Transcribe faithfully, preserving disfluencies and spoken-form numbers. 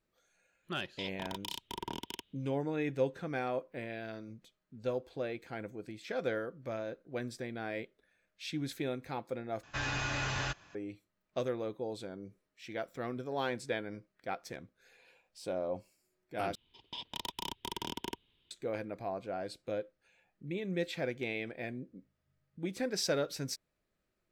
Nice. And normally they'll come out and they'll play kind of with each other, but Wednesday night she was feeling confident enough the other locals, and she got thrown to the lion's den and got Tim. So, gosh, go ahead and apologize. But me and Mitch had a game, and we tend to set up, since